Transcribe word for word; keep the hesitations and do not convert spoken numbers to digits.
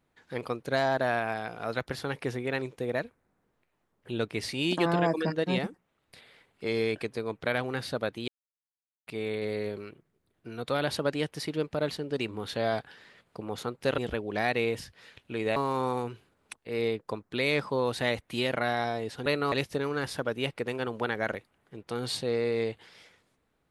a encontrar a, a otras personas que se quieran integrar. Lo que sí yo te Ah, bacán. recomendaría, eh, que te compraras unas zapatillas que mm, no todas las zapatillas te sirven para el senderismo, o sea, como son terrenos irregulares, lo ideal no, eh, complejo, o sea, es tierra, eh, son terrenos, es tener unas zapatillas que tengan un buen agarre. Entonces,